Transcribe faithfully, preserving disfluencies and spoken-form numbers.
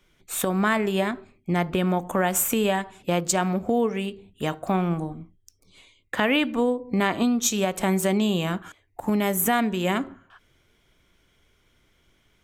Somalia na Demokrasia ya Jamhuri ya Kongo. Karibu na nchi ya Tanzania kuna Zambia,